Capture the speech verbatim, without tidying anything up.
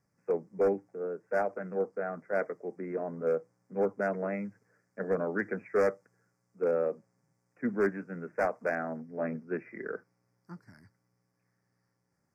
So both uh, south and northbound traffic will be on the northbound lanes, and we're going to reconstruct the two bridges in the southbound lanes this year. Okay.